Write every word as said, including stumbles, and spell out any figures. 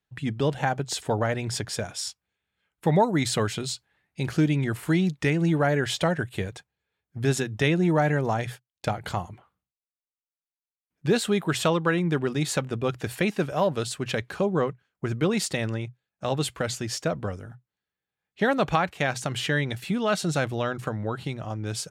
you build habits for writing success. For more resources, including your free Daily Writer Starter Kit, visit daily writer life dot com. This week, we're celebrating the release of the book The Faith of Elvis, which I co-wrote with Billy Stanley, Elvis Presley's stepbrother. Here on the podcast, I'm sharing a few lessons I've learned from working on this